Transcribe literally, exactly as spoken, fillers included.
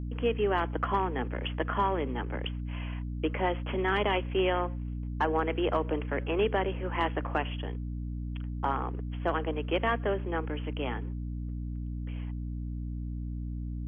to give you out the call numbers, the call-in numbers, because tonight I feel I want to be open for anybody who has a question. Um, so I'm going to give out those numbers again.